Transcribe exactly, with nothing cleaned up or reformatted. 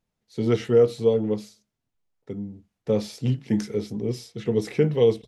Sehr, sehr schwer zu sagen, was denn das Lieblingsessen ist. Ich glaube, als Kind war das